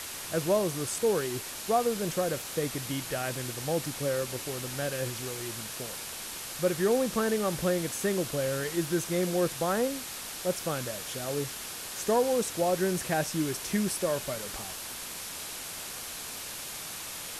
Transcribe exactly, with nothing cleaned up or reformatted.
as well as the story, rather than try to fake a deep dive into the multiplayer before the meta has really even formed. But if you're only planning on playing it single player, is this game worth buying? Let's find out, shall we? Star Wars Squadrons casts you as two starfighter pilots.